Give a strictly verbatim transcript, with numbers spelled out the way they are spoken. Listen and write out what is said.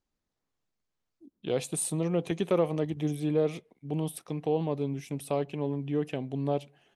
Ya işte sınırın öteki tarafındaki dürziler bunun sıkıntı olmadığını düşünüp sakin olun diyorken bunlar